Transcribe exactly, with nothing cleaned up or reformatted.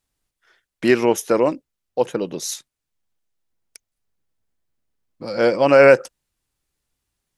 Bir rosteron otel odası. E, onu evet.